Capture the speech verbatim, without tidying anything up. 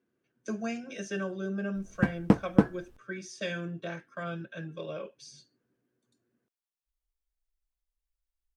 The wing is an aluminum frame covered with pre-sewn Dacron envelopes.